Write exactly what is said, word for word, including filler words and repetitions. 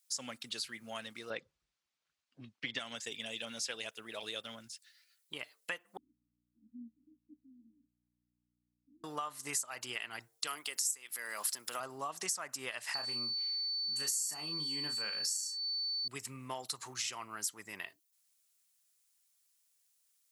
someone can just read one and be like, be done with it. You know, you don't necessarily have to read all the other ones. Yeah, but I love this idea, and I don't get to see it very often, but I love this idea of having the same universe with multiple genres within it.